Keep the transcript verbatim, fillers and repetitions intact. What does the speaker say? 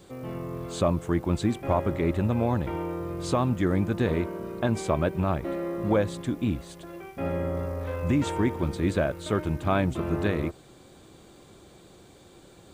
Some frequencies propagate in the morning, some during the day, and some at night, west to east. These frequencies at certain times of the day